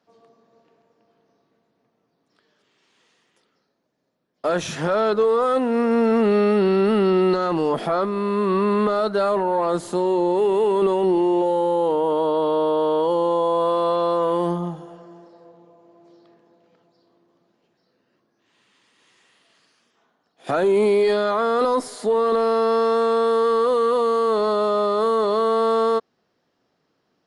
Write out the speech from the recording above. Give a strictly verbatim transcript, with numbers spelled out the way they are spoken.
أشهد أن محمدًا رسول الله. حي على الصلاة.